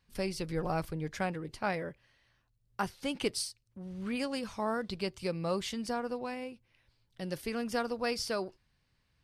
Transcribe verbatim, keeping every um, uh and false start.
phase of your life when you're trying to retire, I think it's really hard to get the emotions out of the way and the feelings out of the way. So